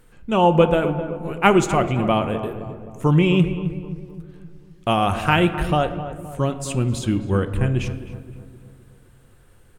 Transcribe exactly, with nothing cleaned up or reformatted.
No, but that, I was talking about it. For me, a high-cut front swimsuit where it kind of... Sh-